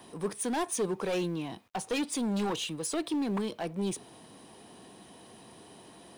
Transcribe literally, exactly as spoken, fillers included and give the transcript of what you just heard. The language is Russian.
Вакцинация в Украине остается не очень высокими. Мы одни из